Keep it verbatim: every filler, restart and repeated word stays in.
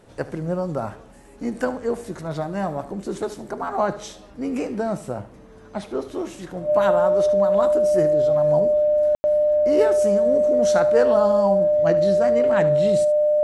é primeiro andar. Então eu fico na janela como se eu estivesse num camarote. Ninguém dança. As pessoas ficam paradas com uma lata de cerveja na mão e assim, um com um chapelão, mas desanimadíssimo.